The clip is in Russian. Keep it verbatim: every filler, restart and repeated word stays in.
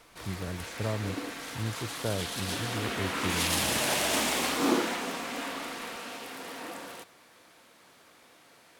В зале сраный, не пускают ни видео эфира.